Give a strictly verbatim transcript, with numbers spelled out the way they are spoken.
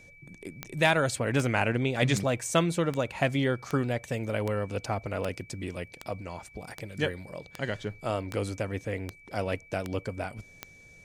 that or a sweater. It doesn't matter to me. I just mm-hmm. like some sort of like heavier crew neck thing that I wear over the top, and I like it to be like Obnoff black in a yep. dream world. I got you. Um, goes with everything. I like that look of that with